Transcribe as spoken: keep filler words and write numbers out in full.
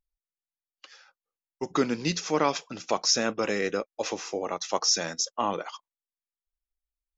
We kunnen niet vooraf een vaccin bereiden of een voorraad vaccins aanleggen.